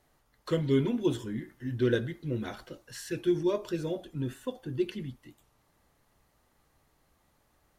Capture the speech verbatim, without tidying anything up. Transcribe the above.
Comme de nombreuses rues de la butte Montmartre, cette voie présente une forte déclivité.